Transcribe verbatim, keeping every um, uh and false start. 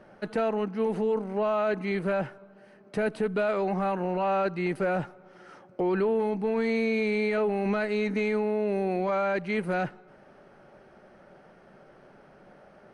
ترجف الراجفة تتبعها الرادفة قلوب يومئذ واجفة